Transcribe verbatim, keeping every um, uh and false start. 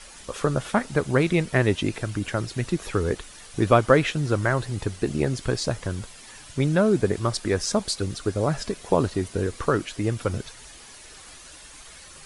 but from the fact that radiant energy can be transmitted through it, with vibrations amounting to billions per second, we know that it must be a substance with elastic qualities that approach the infinite.